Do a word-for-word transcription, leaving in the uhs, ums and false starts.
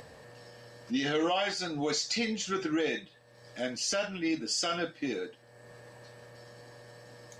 The horizon was tinged with red, and suddenly the sun appeared.